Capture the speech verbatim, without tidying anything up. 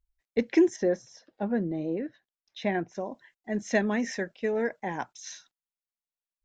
It consists of a nave, chancel and semicircular apse.